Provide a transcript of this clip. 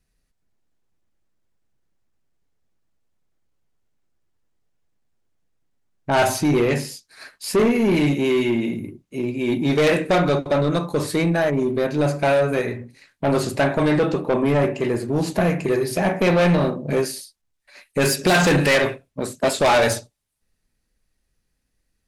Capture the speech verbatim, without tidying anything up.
Así es. Sí, y, y- y ver cuando, cuando uno cocina y ver las caras de cuando se están comiendo tu comida y que les gusta y que les dice, ah, qué bueno, es, es placentero, está suave.